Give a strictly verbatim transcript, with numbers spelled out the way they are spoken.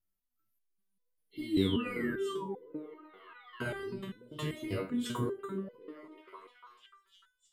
He lives and taking up his crook.